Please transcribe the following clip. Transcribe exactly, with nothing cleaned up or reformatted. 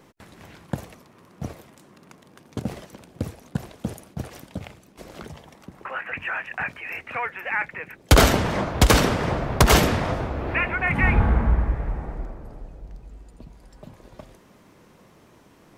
Cluster charge activate. Soldiers active. Detonating!